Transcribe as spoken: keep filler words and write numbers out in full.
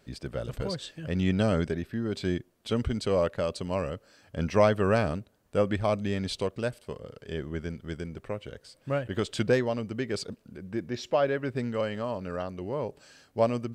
these developers. Of course, yeah. And you know that if you were to jump into our car tomorrow and drive around, there'll be hardly any stock left for, uh, within within the projects. Right. Because today, one of the biggest, uh, d despite everything going on around the world, one of the